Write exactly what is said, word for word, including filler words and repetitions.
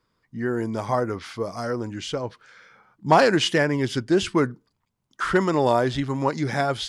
You're in the heart of uh, Ireland yourself. My understanding is that this would criminalize even what you have